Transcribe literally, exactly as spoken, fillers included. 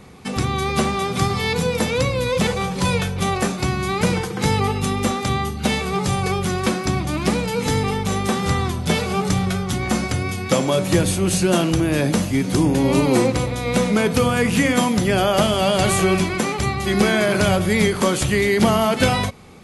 Τα μάτια σου σαν με κοιτούν, με το Αιγαίο μοιάζουν, τη μέρα δίχως κύματα